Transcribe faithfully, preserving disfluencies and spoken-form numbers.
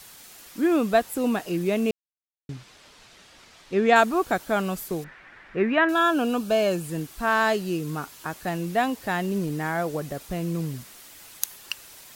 Wimu betel ma ewia ne. Ewia bro kakra no so. Ewia na no no bezin pa ye ma akandanka ni nyinara wada pen no mu.